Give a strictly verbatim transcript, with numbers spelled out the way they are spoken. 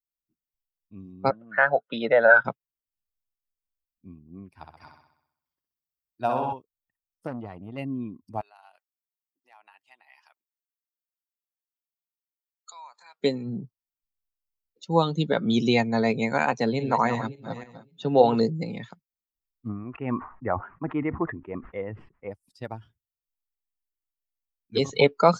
อืก็มห้าหกปีได้แล้วครับอืมครับแล้วส่วนใหญ่นี่เล่นวันละยาวนานแค่ไหนอะครับก็ถ้าเป็นช่วงที่แบบมีเรียนอะไรเงี้ยก็อาจจะเล่นน้อยอะครับแบบชั่วโมงหนึ่งอย่างเงี้ยครับอืมเกมเดี๋ยวเมื่อกี้ได้พูดถึงเกม เอส เอฟ ใช่เปล่าหรือว่าพูด เอส เอฟ ก็